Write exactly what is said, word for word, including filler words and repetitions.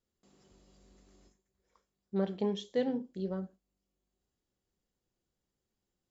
моргенштерн пиво